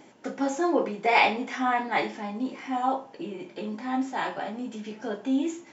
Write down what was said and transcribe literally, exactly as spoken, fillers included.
the person will be there anytime like if I need help in in times like I got any difficulties